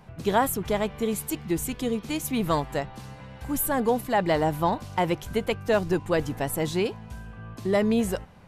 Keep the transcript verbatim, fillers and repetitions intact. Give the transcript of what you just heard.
grâce aux caractéristiques de sécurité suivantes. Coussin gonflable à l'avant avec détecteur de poids du passager, la mise